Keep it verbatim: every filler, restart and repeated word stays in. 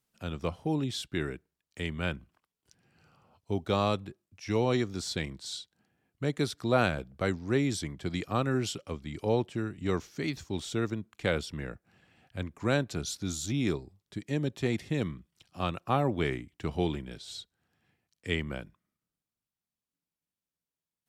and of the Holy Spirit. Amen. O God, joy of the saints, make us glad by raising to the honors of the altar your faithful servant Casimir, and grant us the zeal to imitate him on our way to holiness. Amen.